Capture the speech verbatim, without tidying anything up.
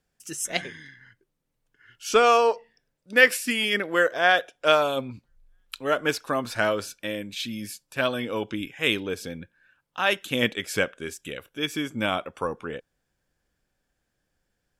to say. So next scene, we're at um, we're at Miss Crump's house, and she's telling Opie, "Hey, listen, I can't accept this gift. This is not appropriate."